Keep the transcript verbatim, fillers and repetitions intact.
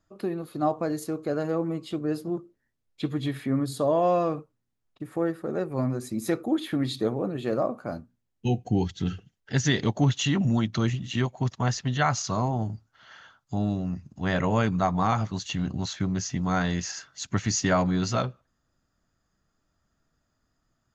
e no final pareceu que era realmente o mesmo tipo de filme, só que foi, foi levando, assim. Você curte filme de terror no geral, cara? Eu curto. Quer dizer, eu curti muito. Hoje em dia eu curto mais filme de ação, um, um herói da Marvel, uns, time- uns filmes assim mais superficial mesmo, sabe?